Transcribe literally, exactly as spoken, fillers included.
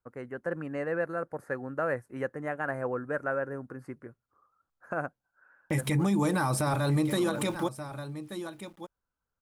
Ok, yo terminé de verla por segunda vez y ya tenía ganas de volverla a ver desde un principio. Es Es que es muy muy buena, o sea, realmente yo al que puedo,